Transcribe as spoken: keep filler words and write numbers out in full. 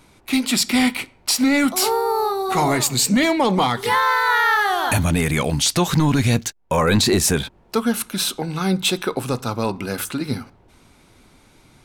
Kindjes, kijk, het sneeuwt. Oh. Ga eens een sneeuwman maken. Ja! En wanneer je ons toch nodig hebt, Orange is er. Toch even online checken of dat daar wel blijft liggen.